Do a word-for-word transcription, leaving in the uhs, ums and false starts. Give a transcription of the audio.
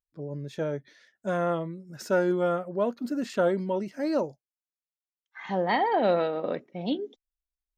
on the show. Um, so uh, welcome to the show, Molly Hale. Hello, thank